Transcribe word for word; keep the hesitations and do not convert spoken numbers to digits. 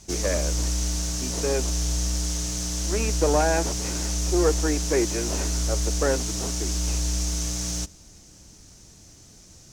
we had. He says, read the last two or three pages of the President's speech.